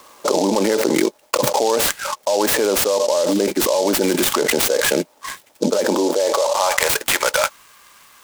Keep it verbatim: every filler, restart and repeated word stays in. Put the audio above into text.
So we want to hear from you. Of course, always hit us up. Our link is always in the description section. Black and Blue Vanguard Podcast at gmail dot com.